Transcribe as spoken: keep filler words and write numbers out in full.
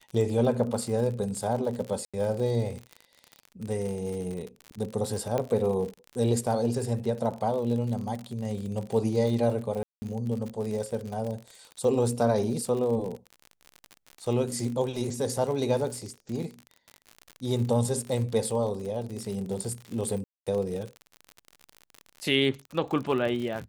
le dio la capacidad de pensar, la capacidad de, de, de procesar, pero él estaba, él se sentía atrapado, él era una máquina y no podía ir a recorrer el mundo, no podía hacer nada, solo estar ahí, solo, solo exi- obli- estar obligado a existir. Y entonces empezó a odiar, dice, y entonces los empecé a odiar. Sí, no culpo la I A.